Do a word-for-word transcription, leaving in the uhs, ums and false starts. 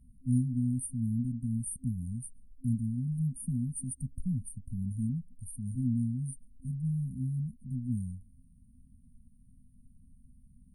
all were surrounded by spies, and all had chances to pounce upon him before he knew they were on the way.